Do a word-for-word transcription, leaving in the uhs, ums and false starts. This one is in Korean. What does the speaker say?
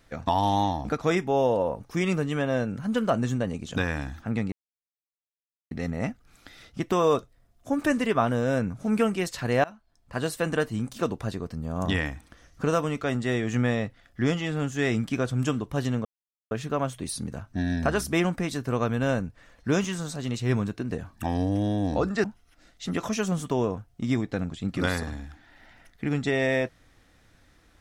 아. 그러니까 거의 뭐 구 이닝 던지면은 한 점도 안 내준다는 얘기죠. 네. 한 경기 내내. 이게 또 홈팬들이 많은 홈 경기에서 잘해야 다저스 팬들한테 인기가 높아지거든요. 예. 그러다 보니까 이제 요즘에 류현진 선수의 인기가 점점 높아지는 걸 실감할 수도 있습니다. 음. 다저스 메인 홈페이지에 들어가면은 류현진 선수 사진이 제일 먼저 뜬대요. 오. 언제 심지어 커쇼 선수도 이기고 있다는 거죠. 인기로서. 네. 그리고 이제